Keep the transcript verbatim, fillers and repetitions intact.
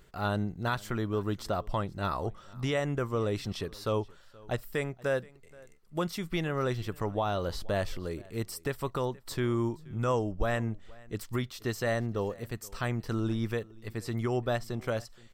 and naturally we'll reach that point now, the end of relationships. So I think that once you've been in a relationship for a while especially, it's difficult to know when it's reached this end or if it's time to leave it, if it's in your best interest.